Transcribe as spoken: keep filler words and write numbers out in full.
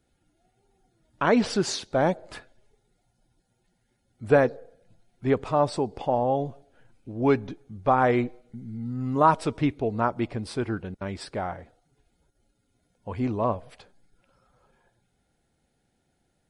I suspect that the Apostle Paul would, by lots of people, not be considered a nice guy. Oh, he loved.